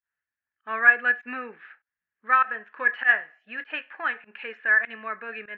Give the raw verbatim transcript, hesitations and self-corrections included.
All right, let's move. Robbins, Cortez, you take point in case there are any more boogeymen